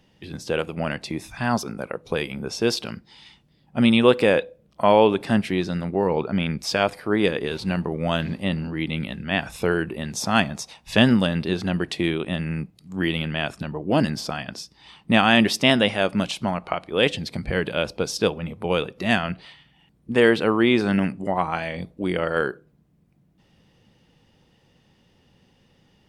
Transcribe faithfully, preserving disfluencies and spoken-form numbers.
instead of the one or two thousand that are plaguing the system. I mean, you look at all the countries in the world. I mean, South Korea is number one in reading and math, third in science. Finland is number two in reading and math, number one in science. Now, I understand they have much smaller populations compared to us, but still, when you boil it down, there's a reason why we are